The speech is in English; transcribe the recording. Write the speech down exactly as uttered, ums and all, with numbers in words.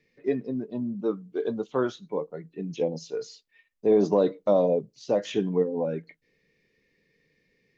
In in in the in the first book, like in Genesis, there's like a section where like